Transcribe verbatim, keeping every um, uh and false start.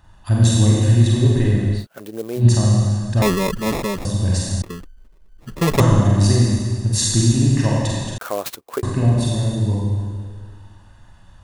I must wait for his reappearance, and in the meantime, download Northwestern. The magazine had speedily dropped it to cast a quick glance around the room.